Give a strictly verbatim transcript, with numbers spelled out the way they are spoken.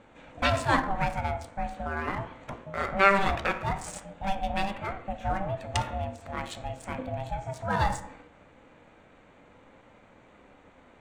Next local residents for tomorrow. Resident Atlas, Lady Manica, who joined me to welcome the installation of these safety measures, as well as